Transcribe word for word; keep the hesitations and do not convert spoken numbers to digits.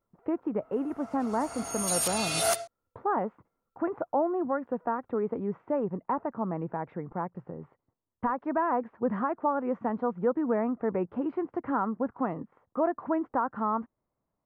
fifty to eighty percent less than similar brands. Plus, Quince only works with factories that use safe and ethical manufacturing practices. Pack your bags with high-quality essentials you'll be wearing for vacations to come with Quince. Go to quince dot com.